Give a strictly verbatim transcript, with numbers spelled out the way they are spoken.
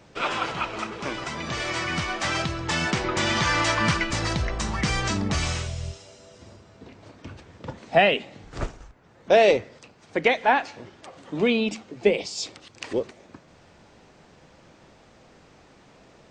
Hey. Hey. Forget that. Read this. What?